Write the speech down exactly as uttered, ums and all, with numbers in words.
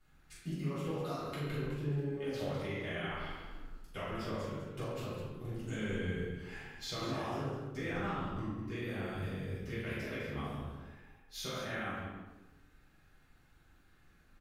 I hvor stor grad kan du købe det? Jeg tror, det er dobbelt så ofte. Dobbelt så ofte. Øh, så meget. Det er meget. Det er, det er rigtig, rigtig meget. Så er